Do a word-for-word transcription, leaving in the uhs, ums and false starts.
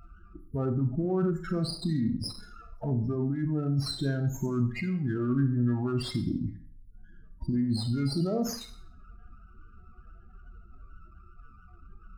by the Board of Trustees of the Leland Stanford Junior University. Please visit us